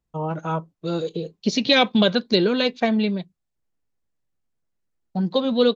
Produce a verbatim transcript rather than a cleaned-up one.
और आप अ, ए- किसी की आप मदद ले लो, लाइक फैमिली में, उनको भी बोलो